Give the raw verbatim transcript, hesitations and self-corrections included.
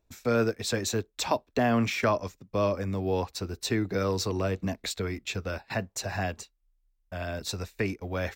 further, so it's a top-down shot of the boat in the water. The two girls are laid next to each other, head to head, uh, so the feet away